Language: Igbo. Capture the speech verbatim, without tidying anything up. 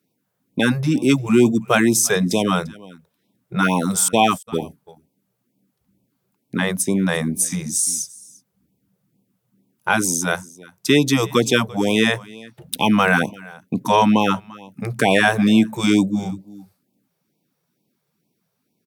na ndị egwuregwu Paris Saint-Germain na nso afọ nineteen nineties. Azịza: J J Okocha bụ onye amara nke ọma nka ya n'ịkụ egwu.